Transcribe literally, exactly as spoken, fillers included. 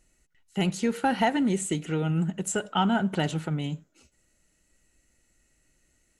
Thank you for having me, Sigrun. It's an honor and pleasure for me.